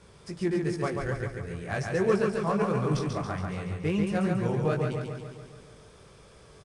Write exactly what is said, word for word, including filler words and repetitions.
executed this fight perfectly, as there was a ton of emotion behind it. Bane telling Boba that he